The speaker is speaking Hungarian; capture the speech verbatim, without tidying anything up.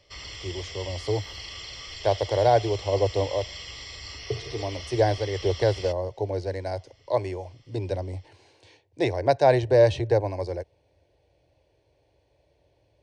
típusról van szó. Tehát akár a rádiót hallgatom, a kimondom, cigányzenétől kezdve a komoly zenén át, ami jó, minden, ami néha egy metál is beesik, de mondom, az a leg...